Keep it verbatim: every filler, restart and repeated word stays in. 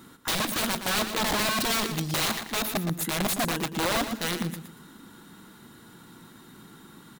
Einfache Bauvorbehalte wie Jagdwaffen und Pflanzen der Region prägen